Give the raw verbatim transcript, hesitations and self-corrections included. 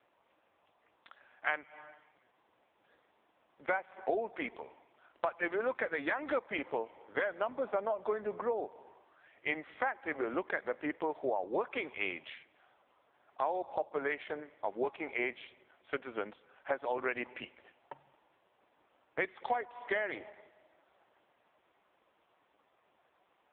And that's old people. But if you look at the younger people, their numbers are not going to grow. In fact, if you look at the people who are working age, our population of working age citizens has already peaked. It's quite scary.